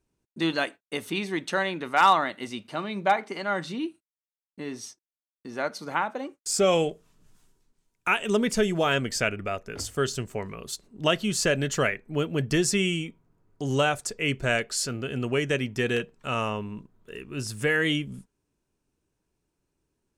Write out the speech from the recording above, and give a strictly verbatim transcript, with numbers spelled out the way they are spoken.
Dude, like, if he's returning to Valorant, is he coming back to N R G? Is is that what's happening? So, I, let me tell you why I'm excited about this, first and foremost. Like you said, and it's right. When, when Dizzy left Apex and the, in the way that he did it, um, it was very...